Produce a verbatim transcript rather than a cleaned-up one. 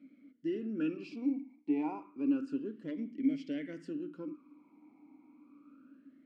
Den Menschen, der, wenn er zurückkommt, immer stärker zurückkommt,